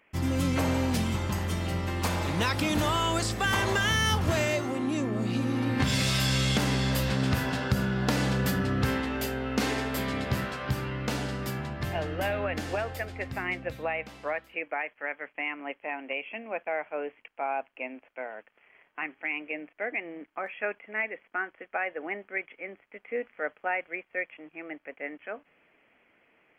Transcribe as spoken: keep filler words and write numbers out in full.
And I can always find my way when you are here. Hello and welcome to Signs of Life, brought to you by Forever Family Foundation with our host, Bob Ginsberg. I'm Fran Ginsberg, and our show tonight is sponsored by the Windbridge Institute for Applied Research and Human Potential.